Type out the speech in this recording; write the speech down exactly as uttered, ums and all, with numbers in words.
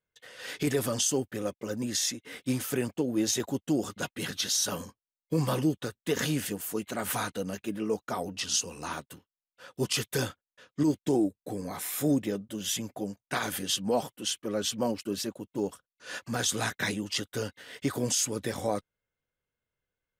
Ele avançou pela planície e enfrentou o executor da perdição. Uma luta terrível foi travada naquele local desolado. O Titã lutou com a fúria dos incontáveis mortos pelas mãos do executor, mas lá caiu o Titã e, com sua derrota,